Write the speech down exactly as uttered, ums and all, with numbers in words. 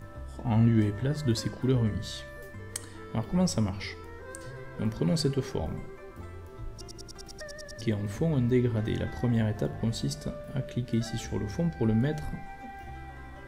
en lieu et place de ces couleurs unies. Alors comment ça marche? En prenant cette forme, qui est en fond un dégradé, la première étape consiste à cliquer ici sur le fond pour le mettre